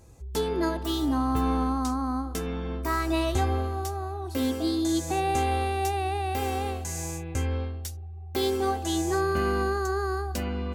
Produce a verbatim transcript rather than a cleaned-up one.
祈りの鐘よ響いて、祈りの